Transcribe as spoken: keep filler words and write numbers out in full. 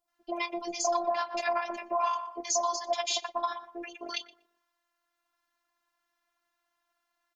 Men with his own doctor Arthur Brown is also touched upon briefly.